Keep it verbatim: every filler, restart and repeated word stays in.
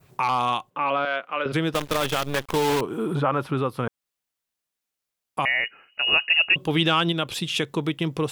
A, ale, ale zřejmě tam teda žádné, jako, žádné civilizace ne. A povídání napříč jakoby tím